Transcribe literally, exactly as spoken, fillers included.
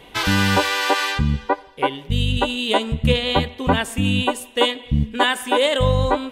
El día en que tú naciste, nacieron